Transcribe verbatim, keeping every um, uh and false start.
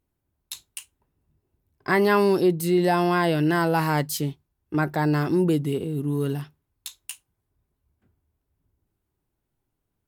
Anyanwụ ejirila nwayọọ na-alaghachi maka na mgbede eruola.